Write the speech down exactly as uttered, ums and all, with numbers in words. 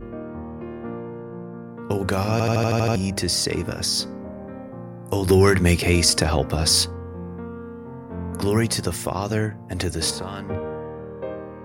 O God, need to save us. O Lord, make haste to help us. Glory to the Father, and to the Son,